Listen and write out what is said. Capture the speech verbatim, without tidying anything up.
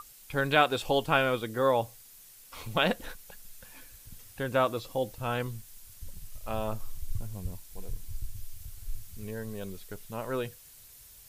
Turns out this whole time I was a girl. What? Turns out this whole time, uh, I don't know, whatever. I'm nearing the end of the script. Not really,